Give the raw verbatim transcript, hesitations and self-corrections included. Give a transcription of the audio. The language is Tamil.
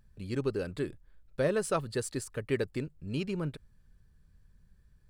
இருபது அன்று பேலஸ் ஆஃப் ஜஸ்டிஸ் கட்டிடத்தின் நீதிமன்ற